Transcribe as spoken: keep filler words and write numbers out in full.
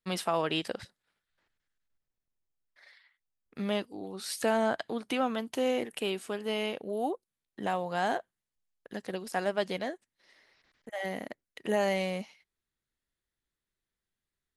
mis favoritos. Me gusta, últimamente el que vi fue el de Wu, la abogada, la que le gustan las ballenas. eh, la de,